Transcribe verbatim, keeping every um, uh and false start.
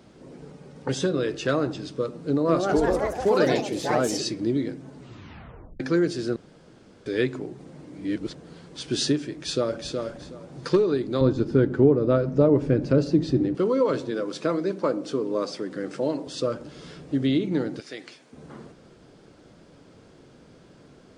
There certainly are challenges, but in the last quarter, fourteen entries saved is significant. The clearances are equal. It was specific, so so, so. Clearly acknowledge the third quarter. They they were fantastic, Sydney. But we always knew that was coming. They've played in two of the last three grand finals, so you'd be ignorant to think